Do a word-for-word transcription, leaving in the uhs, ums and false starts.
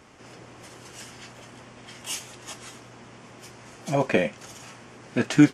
Okay, the tooth